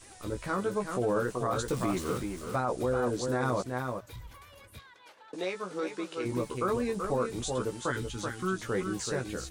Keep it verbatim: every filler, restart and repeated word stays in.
On the count of a four, across the Beaver, about where it is now, now the neighborhood became of early importance to the French as a fur trading center.